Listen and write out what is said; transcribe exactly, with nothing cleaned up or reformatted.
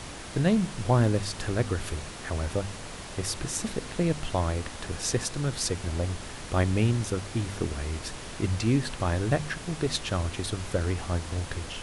The name wireless telegraphy, however, is specifically applied to a system of signalling by means of ether waves induced by electrical discharges of very high voltage.